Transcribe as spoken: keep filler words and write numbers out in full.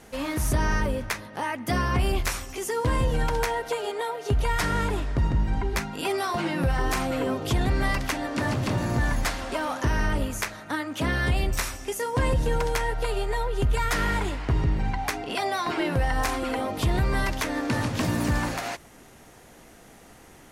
Inside, I die, 'cause the way you work, yeah, you know you got it. You know me right, you're killing my, killing my, killing my. Your eyes, unkind, 'cause the way you work, yeah, you know you got it. You know me right, you're killing my, killing my, killing my.